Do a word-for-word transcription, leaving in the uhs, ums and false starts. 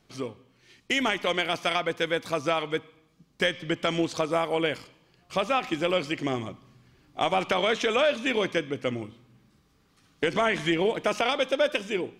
זו. אם היית אומר עשרה בטבת חזר וט' בתמוז חזר, הולך. חזר כי זה לא החזיק מעמד. אבל אתה רואה שלא החזירו את ט' בתמוז. את מה החזירו? את עשרה בטבת החזירו.